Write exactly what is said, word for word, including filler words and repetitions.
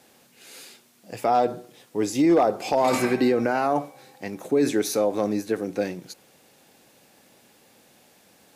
If I was you, I'd pause the video now and quiz yourselves on these different things.